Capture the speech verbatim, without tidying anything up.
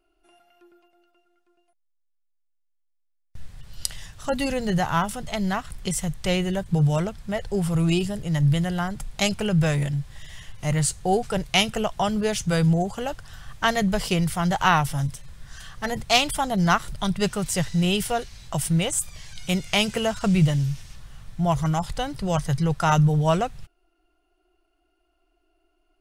Gedurende de avond en nacht is het tijdelijk bewolkt met overwegend in het binnenland enkele buien. Er is ook een enkele onweersbui mogelijk aan het begin van de avond. Aan het eind van de nacht ontwikkelt zich nevel of mist in enkele gebieden. Morgenochtend wordt het lokaal bewolkt